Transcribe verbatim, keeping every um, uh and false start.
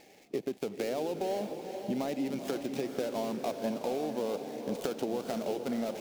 If it's available, you might even start to take that arm up and over and start to work on opening up